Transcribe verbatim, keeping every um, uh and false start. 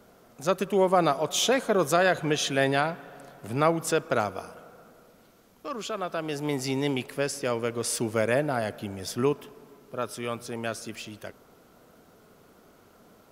zatytułowana o trzech rodzajach myślenia w nauce prawa. Poruszana tam jest między innymi kwestia owego suwerena, jakim jest lud pracujący w miastach i wsi i tak.